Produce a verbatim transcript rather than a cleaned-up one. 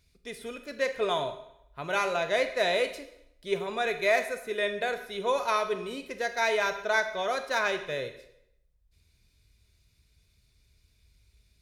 तिशुल्क देखलौं। हमरा लगैत अछि कि हमर गैस सिलेंडर सेहो आब नीक जकाँ यात्रा करऽ चाहैत अछि।